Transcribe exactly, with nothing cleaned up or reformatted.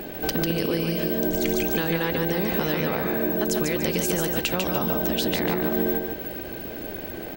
immediately, no, you're not even there? Oh, there you are. That's weird. I guess they like patrol. Oh, there's an arrow.